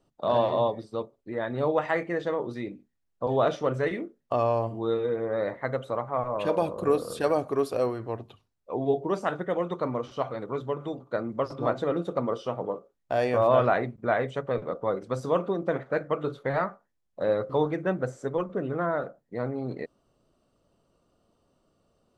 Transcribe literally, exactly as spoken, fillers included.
اه اه بالظبط، يعني هو حاجه كده شبه اوزيل، هو اشول زيه. اه، وحاجه بصراحه. شبه كروس، شبه كروس قوي برضو. وكروس على فكره برضو كان مرشحه، يعني كروس برضو كان برضو مع تشابي بالظبط. الونسو كان مرشحه برضو. ايوه فاه فعلا. لعيب لعيب شكله يبقى كويس، بس برضو انت محتاج برضو دفاع آه، قوي جدا، بس برضو اللي انا يعني